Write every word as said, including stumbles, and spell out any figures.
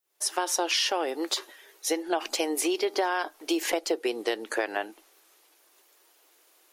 das Wasser schäumt, sind noch Tenside da, die Fette binden können.